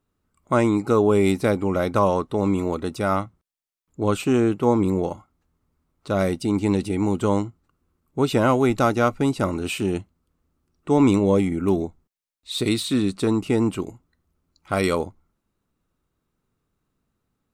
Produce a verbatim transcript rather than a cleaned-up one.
欢迎各位再度来到多明我的家，我是多明我。在今天的节目中，我想要为大家分享的是多明我语录，谁是真天主，还有